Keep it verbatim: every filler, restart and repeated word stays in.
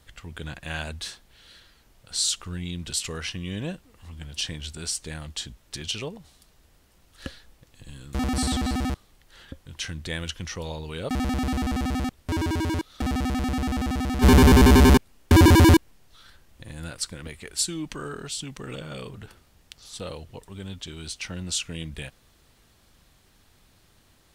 We're going to add a scream distortion unit. We're going to change this down to digital. And let's turn damage control all the way up. And that's going to make it super, super loud. So what we're going to do is turn the scream down.